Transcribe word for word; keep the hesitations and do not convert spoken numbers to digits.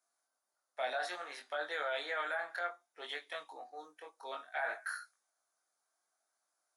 Palacio Municipal de Bahía Blanca, proyecto en conjunto con A R C.